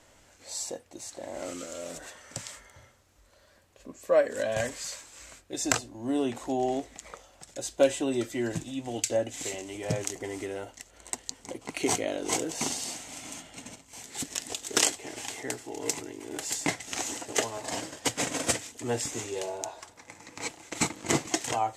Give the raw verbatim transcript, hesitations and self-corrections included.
set this down. Uh, some fright rags. This is really cool, especially if you're an Evil Dead fan. You guys are going to get a, a kick out of this. Gotta be kind of careful opening this. Don't want to mess the uh, box